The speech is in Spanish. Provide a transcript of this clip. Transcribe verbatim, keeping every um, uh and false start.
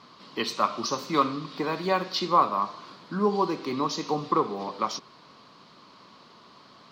Esta acusación quedaría archivada luego de que no se comprobó la